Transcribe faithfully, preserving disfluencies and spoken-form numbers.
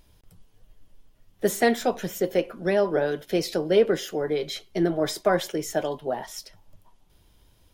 The Central Pacific Railroad faced a labor shortage in the more sparsely settled West.